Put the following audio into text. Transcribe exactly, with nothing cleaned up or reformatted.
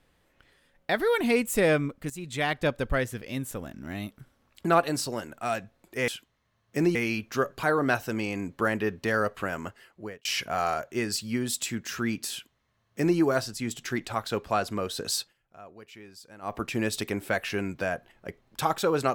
Everyone hates him because he jacked up the price of insulin, right? Not insulin. Uh, it, in the a dr- pyrimethamine branded Daraprim, which uh, is used to treat, in the U S, it's used to treat toxoplasmosis, uh, which is an opportunistic infection that, like, toxo is not